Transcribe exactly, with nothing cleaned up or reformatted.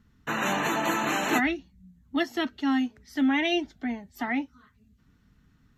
Sorry? What's up, Kelly? So my name's Brand. Sorry?